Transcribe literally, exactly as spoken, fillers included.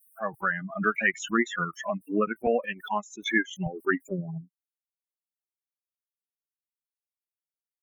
program undertakes research on political and constitutional reform.